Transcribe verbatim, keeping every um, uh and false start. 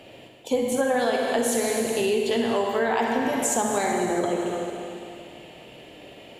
kids that are like a certain age and over, I think it's somewhere in the like